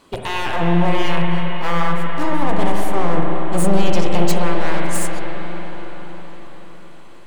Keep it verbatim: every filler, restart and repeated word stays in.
We are aware of a little bit of food is needed into our lives.